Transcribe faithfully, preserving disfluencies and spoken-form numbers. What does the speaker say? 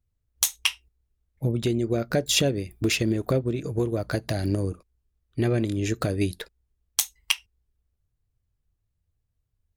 Obugyenyi bwa katushabe bushemereire kuba buri obw'orwa kataano oru naba ninyijuka biitu.